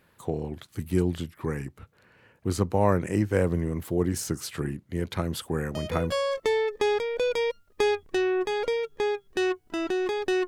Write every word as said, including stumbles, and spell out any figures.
called The Gilded Grape. It was a bar on eighth Avenue and forty-sixth Street near Times Square when Times